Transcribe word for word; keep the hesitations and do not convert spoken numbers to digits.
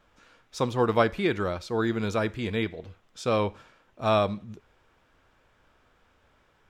some sort of I P address or even is I P enabled. So um,